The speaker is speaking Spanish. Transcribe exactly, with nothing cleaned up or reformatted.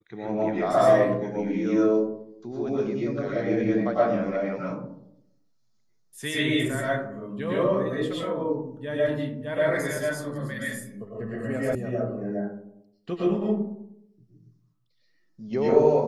¿Qué cómo viajes has has vivido tú? Entiendo que acá vives en España, me imagino, ¿no? Sí, exacto. Yo, de hecho, ya, allí- ya regresé hace unos meses, porque me fui así a por allá. ¿Tú? Yo